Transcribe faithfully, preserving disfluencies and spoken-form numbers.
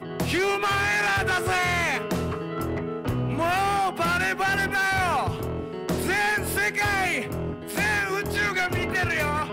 ヒューマンエラーだぜ。もうバレバレだよ。全世界全宇宙が見てるよ。